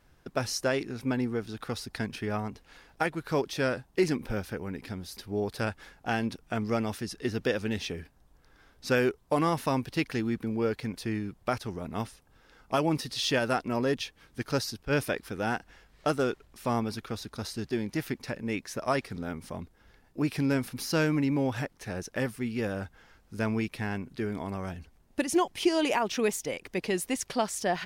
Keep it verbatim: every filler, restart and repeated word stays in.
the best state, as many rivers across the country aren't. Agriculture isn't perfect when it comes to water, and, and runoff is, is a bit of an issue. So on our farm particularly, we've been working to battle runoff. I wanted to share that knowledge. The cluster's perfect for that. Other farmers across the cluster are doing different techniques that I can learn from. We can learn from so many more hectares every year than we can doing it on our own. But it's not purely altruistic, because this cluster